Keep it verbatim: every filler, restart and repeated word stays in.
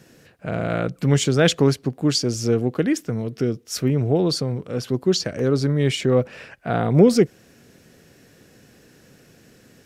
Е, тому що, знаєш, коли спілкуєшся з вокалістами, от ти своїм голосом спілкуєшся, а я розумію, що е, музика